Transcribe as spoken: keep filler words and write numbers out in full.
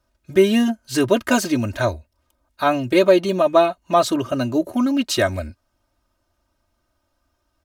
बेयो जोबोद गाज्रि मोनथाव! आं बेबायदि माबा मासुल होनांगौखौनो मिथियामोन!